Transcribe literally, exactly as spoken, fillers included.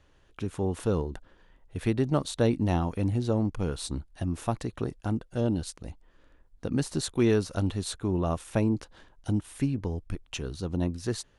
fulfilled if he did not state now in his own person, emphatically and earnestly, that Mister Squeers and his school are faint and feeble pictures of an existence